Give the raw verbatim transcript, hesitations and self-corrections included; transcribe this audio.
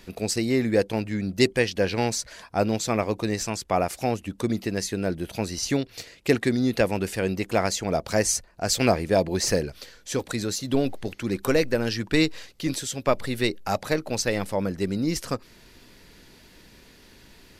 Un conseiller lui a tendu une dépêche d'agence annonçant la reconnaissance par la France du Comité national de transition, quelques minutes avant de faire une déclaration à la presse à son arrivée à Bruxelles. Surprise aussi donc pour tous les collègues d'Alain Juppé qui ne se sont pas privés, après le conseil informel des ministres,